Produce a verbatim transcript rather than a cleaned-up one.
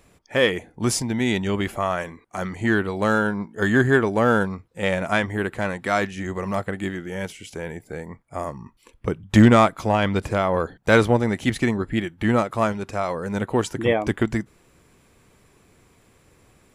hey, listen to me and you'll be fine. I'm here to learn, or you're here to learn, and I'm here to kind of guide you, but I'm not going to give you the answers to anything. Um, but do not climb the tower. That is one thing that keeps getting repeated. Do not climb the tower. And then, of course, the, yeah. the, the, the